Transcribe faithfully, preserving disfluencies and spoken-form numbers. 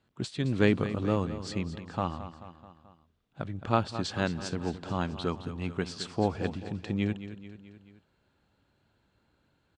Christian Weber alone seemed calm. Having passed his hand several times over the negress's forehead, he continued,